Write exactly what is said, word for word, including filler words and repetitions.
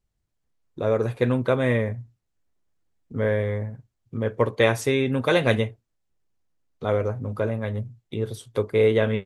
La verdad es que nunca me, me, me porté así, nunca le engañé, la verdad, nunca le engañé. Y resultó que ella a mí